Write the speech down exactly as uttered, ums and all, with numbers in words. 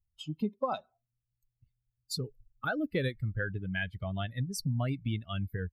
she kicked butt. So I look at it compared to the Magic Online, and this might be an unfair